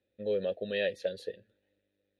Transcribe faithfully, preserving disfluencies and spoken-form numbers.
Lehenengo emakumea izan zen.